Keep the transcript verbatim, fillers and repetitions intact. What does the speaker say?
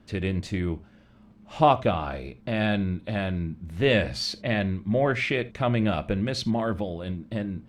into Hawkeye and and this and more shit coming up and Miss Marvel and and